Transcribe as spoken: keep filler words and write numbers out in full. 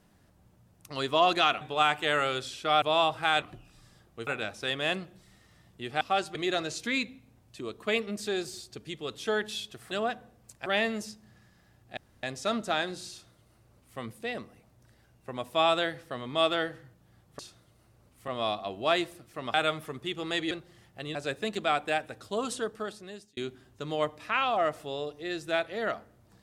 We've all got black arrows shot. We've all had, we've had us, amen? You've had husbands meet on the street, to acquaintances, to people at church, to you know what? friends, and sometimes from family, from a father, from a mother, from a, a wife, from a Adam, from people maybe. And you know, as I think about that, the closer a person is to you, the more powerful is that arrow.